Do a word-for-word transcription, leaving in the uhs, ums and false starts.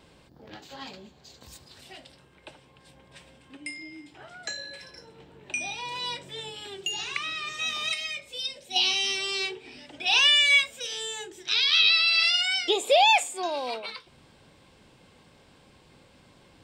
That's why. Dancing, dancing, dancing, dancing. ¿Qué es eso?